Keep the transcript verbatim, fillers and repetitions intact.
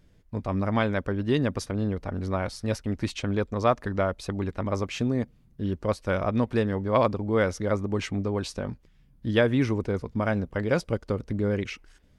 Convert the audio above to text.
ну, там, нормальное поведение по сравнению, там, не знаю, с несколькими тысячами лет назад, когда все были там разобщены, и просто одно племя убивало другое с гораздо большим удовольствием. И я вижу вот этот вот моральный прогресс, про который ты говоришь.